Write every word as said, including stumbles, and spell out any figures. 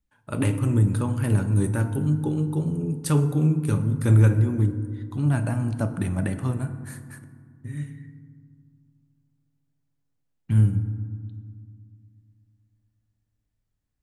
ờ, đẹp hơn mình không, hay là người ta cũng cũng cũng trông cũng kiểu như gần gần như mình, cũng là đang tập để mà đẹp hơn á. Ừ.